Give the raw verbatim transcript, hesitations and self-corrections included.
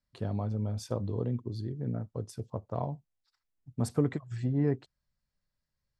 que é mais ameaçadora, inclusive, né? Pode ser fatal. Mas pelo que eu vi é que